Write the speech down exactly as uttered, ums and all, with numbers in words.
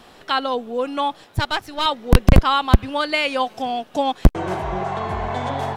ká lọ wò ó ná tá bá ti wá wò ó dé ká wá máa bí wọ́n lẹ́yọ kọ̀ọ̀kan.